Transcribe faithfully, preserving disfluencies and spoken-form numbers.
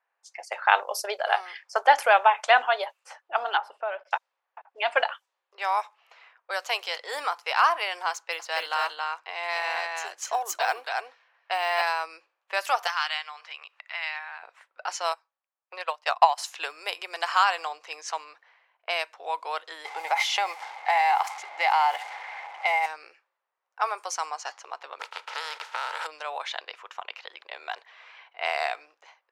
ska sig själv och så vidare. Mm. Så det tror jag verkligen har gett ja, men alltså förutsättningar för det. Ja, och jag tänker i och med att vi är i den här spirituella, spirituella eh, tidsåldern. Eh, för jag tror att det här är någonting, eh, alltså nu låter jag asflummig, men det här är någonting som eh, pågår i universum. Eh, att det är eh, ja, men på samma sätt som att det var mycket krig för hundra år sedan. Det är fortfarande krig nu, men eh,